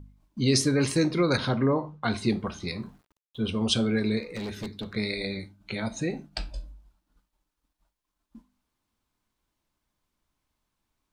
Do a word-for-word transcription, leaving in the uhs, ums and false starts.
y este del centro dejarlo al cien por cien. Entonces vamos a ver el, el efecto que, que hace.